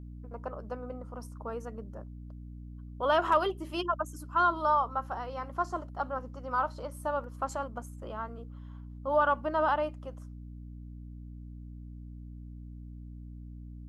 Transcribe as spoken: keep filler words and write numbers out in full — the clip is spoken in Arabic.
انا كان قدامي مني فرص كويسه جدا والله، وحاولت فيها بس سبحان الله ما ف... يعني فشلت قبل ما تبتدي، ما اعرفش ايه السبب الفشل، بس يعني هو ربنا بقى رايد كده.